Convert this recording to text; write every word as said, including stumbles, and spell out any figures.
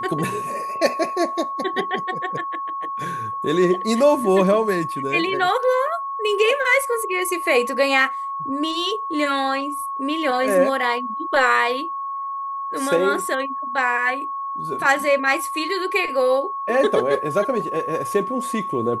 Como- Ele inovou realmente, né? Ele inovou, ninguém mais conseguiu esse feito, ganhar milhões, milhões, É, morar em Dubai, numa sem. mansão em Dubai, fazer mais filho do que gol. É, então, é, exatamente. É, é sempre um ciclo, né?